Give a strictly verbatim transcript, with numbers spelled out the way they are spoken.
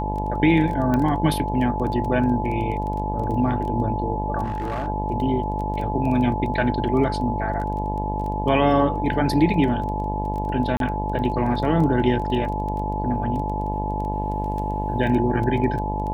Tapi uh, memang aku masih punya kewajiban di uh, rumah gitu, bantu orang tua. Jadi ya aku mau menyampingkan itu dulu lah sementara. Kalau Irfan sendiri gimana? Rencana tadi kalau nggak salah udah lihat-lihat apa namanya kerjaan di luar negeri gitu.